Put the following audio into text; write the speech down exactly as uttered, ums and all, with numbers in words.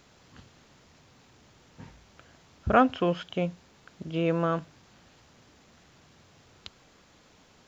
французский дима